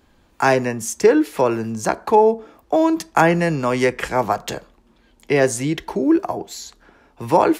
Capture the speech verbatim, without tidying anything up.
einen stilvollen Sakko und eine neue Krawatte. Er sieht cool aus. Wolf